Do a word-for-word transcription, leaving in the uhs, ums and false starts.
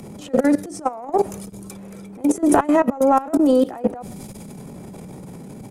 sugars dissolve. And since I have a lot of meat, I double